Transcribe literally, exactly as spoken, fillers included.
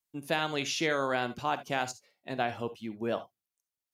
and family share around podcasts, and I hope you will.